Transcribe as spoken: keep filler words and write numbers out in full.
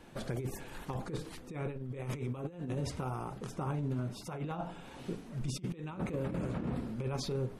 aurkeztearen beharrik baden, ez da hain zaila, disiplinak, beraz